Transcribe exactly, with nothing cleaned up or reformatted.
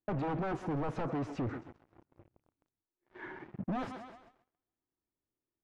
девятнадцатый-двадцатый стих.